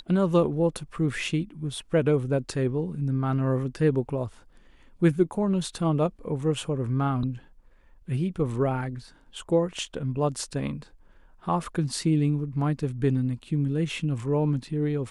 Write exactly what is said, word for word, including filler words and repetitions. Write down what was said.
Another waterproof sheet was spread over that table in the manner of a tablecloth, with the corners turned up over a sort of mound, a heap of rags, scorched and blood-stained, half concealing what might have been an accumulation of raw material